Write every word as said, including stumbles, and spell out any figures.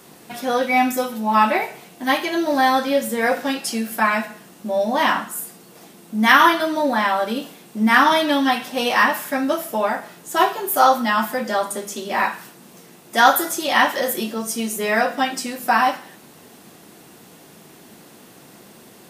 kilograms of water, and I get a molality of zero point two five moles. Now I know molality, now I know my K F from before, so I can solve now for delta T F. Delta T F is equal to zero point two five